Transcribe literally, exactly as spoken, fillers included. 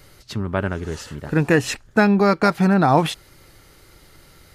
아침을 마련하기로 했습니다. 그러니까 식당과 카페는 아홉 시